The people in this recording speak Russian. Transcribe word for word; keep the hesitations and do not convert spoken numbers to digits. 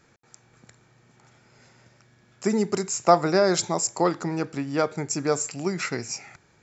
ты не представляешь насколько мне приятно тебя слышать